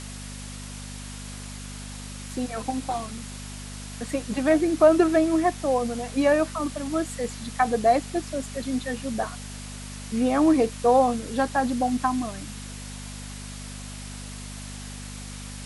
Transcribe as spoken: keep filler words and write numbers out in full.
Sim, eu concordo. Assim, de vez em quando vem um retorno, né. E aí eu falo pra você, se de cada dez pessoas que a gente ajudar, vier um retorno, já tá de bom tamanho.